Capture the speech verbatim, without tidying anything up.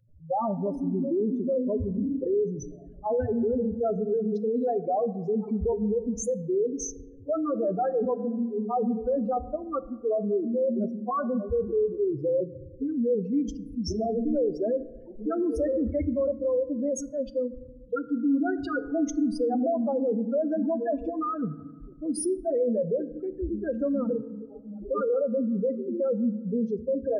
dá os nossos direitos, das nossas empresas, alegando que as empresas estão ilegais, dizendo que o movimento tem que ser deles, quando na verdade as empresas já estão matriculadas no Eusébio, pagam o P T U do Eusébio, tem um registro fiscal do Eusébio, e eu não sei por que de uma hora para outra vem essa questão, já que durante a construção e a montagem das empresas eles não questionaram. Então, se tem, né? Por que eles não questionaram? Então agora vem dizer que as indústrias estão crescendo.